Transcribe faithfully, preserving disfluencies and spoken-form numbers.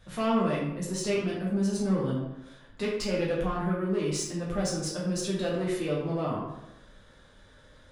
The following is the statement of Missus Nolan, dictated upon her release in the presence of Mister Dudley Field Malone.